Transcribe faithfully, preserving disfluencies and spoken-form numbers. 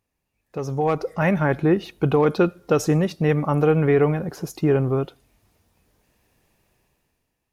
Das Wort "einheitlich" bedeutet, dass sie nicht neben anderen Währungen existieren wird.